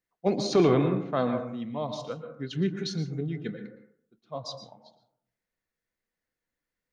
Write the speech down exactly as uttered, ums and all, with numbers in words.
Once Sullivan found the Master, he was rechristened with a new gimmick, the Taskmaster.